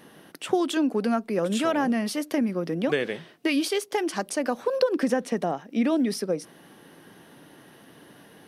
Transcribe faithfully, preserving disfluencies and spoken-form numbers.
초, 중, 고등학교 연결하는 그쵸. 시스템이거든요. 네네. 근데 이 시스템 자체가 혼돈 그 자체다. 이런 뉴스가 있어요.